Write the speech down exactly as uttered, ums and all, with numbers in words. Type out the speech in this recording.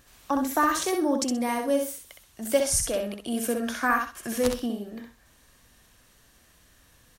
Ond falle mod i newydd ddisgyn i fy nhrap fy hun.